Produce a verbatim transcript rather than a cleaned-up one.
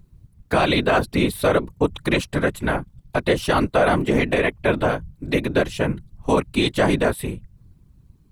ਕਾਲੀਦਾਸ ਦੀ ਸਰਬ ਉਤਕ੍ਰਿਸ਼ਟ ਰਚਨਾ ਅਤੇ ਸ਼ਾਂਤਾਰਾਮ ਜਿਹੇ ਡਾਇਰੈਕਟਰ ਦਾ ਦਿਗਦਰਸ਼ਨ ਹੋਰ ਕੀ ਚਾਹੀਦਾ ਸੀ।